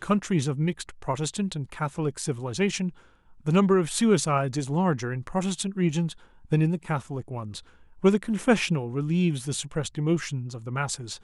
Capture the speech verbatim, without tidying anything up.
countries of mixed Protestant and Catholic civilization, the number of suicides is larger in Protestant regions than in the Catholic ones, where the confessional relieves the suppressed emotions of the masses.